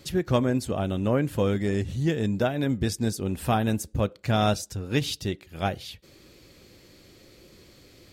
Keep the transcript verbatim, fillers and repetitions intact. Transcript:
Willkommen zu einer neuen Folge hier in deinem Business- und Finance-Podcast Richtig Reich.